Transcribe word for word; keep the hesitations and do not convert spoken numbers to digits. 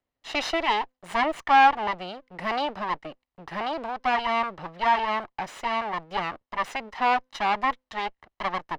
शिशिरे ज़ंस्कार् नदी घनीभवति। घनीभूतायां भव्यायाम् अस्यां नद्यां प्रसिद्धा चादर् ट्रेक् प्रवर्तते।